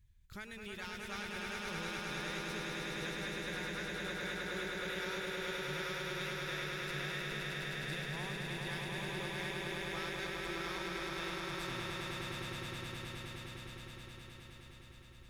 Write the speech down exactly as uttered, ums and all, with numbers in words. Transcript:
खन निराशाजनक होइत अछि जखन ग्राहक लोकनि ओहि प्रयास पर ध्यान दैत छथि जे हम डिजाइनर लोकनि उत्पादक चुनाव मे दैत छी।